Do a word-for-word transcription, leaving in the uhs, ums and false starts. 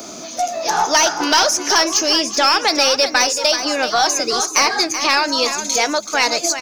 Like most countries dominated by state universities, Athens County is a Democratic